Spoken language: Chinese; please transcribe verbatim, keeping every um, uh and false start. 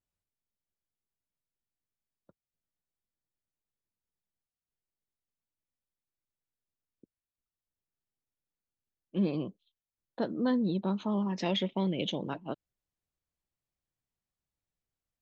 嗯，那那你一般放辣椒是放哪种辣椒？